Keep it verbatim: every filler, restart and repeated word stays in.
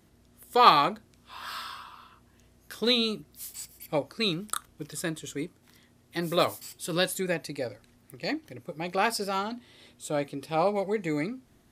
fog, clean, oh, clean with the sensor sweep, and blow. So let's do that together. Okay, I'm going to put my glasses on so I can tell what we're doing.